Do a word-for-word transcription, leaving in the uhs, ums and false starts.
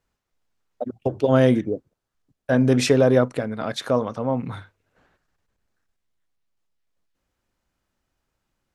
Toplamaya gidiyor. Sen de bir şeyler yap kendine. Aç kalma, tamam mı?